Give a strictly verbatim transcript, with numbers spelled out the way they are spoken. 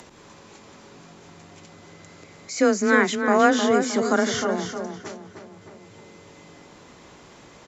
Все, знаешь, положи, все хорошо.